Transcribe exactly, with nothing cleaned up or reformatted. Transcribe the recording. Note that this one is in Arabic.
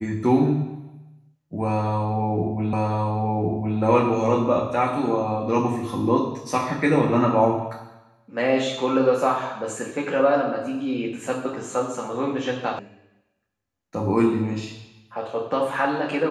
التوم و وال واللي هو البهارات بقى بتاعته، واضربه في الخلاط. صح كده ولا انا بعك؟ ماشي، كل ده صح، بس الفكرة بقى لما تيجي تسبك الصلصة ما اظنش انت هت- طب قول لي. ماشي. هتحطها في حلة كده